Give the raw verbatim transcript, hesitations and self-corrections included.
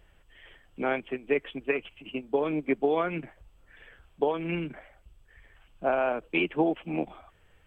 neunzehnhundertsechsundsechzig in Bonn geboren. Bonn, äh, Beethoven